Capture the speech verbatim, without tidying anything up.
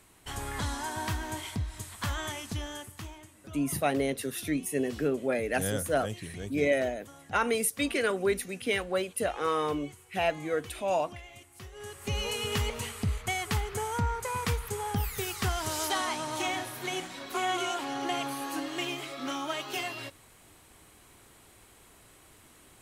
These financial streets in a good way. That's yeah, what's up. Thank you, thank yeah. You. I mean, speaking of which, we can't wait to um have your talk.